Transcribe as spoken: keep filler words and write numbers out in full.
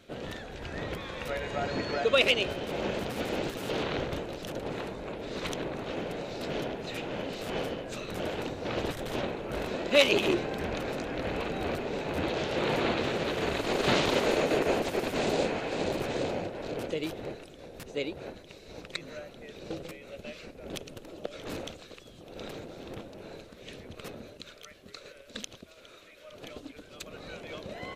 Goodbye, Henning. Henning! Steady. Steady.